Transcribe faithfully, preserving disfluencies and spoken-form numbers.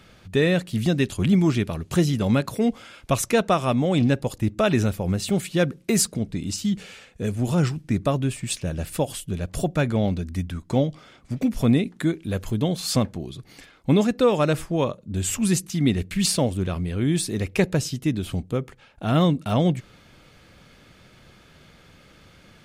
d'air qui vient d'être limogé par le président Macron parce qu'apparemment il n'apportait pas les informations fiables escomptées. Et si vous rajoutez par-dessus cela la force de la propagande des deux camps, vous comprenez que la prudence s'impose. On aurait tort à la fois de sous-estimer la puissance de l'armée russe et la capacité de son peuple à, à endurer